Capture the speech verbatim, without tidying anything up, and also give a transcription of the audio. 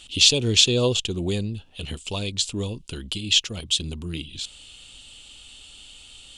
He set her sails to the wind, and her flags threw out their gay stripes in the breeze.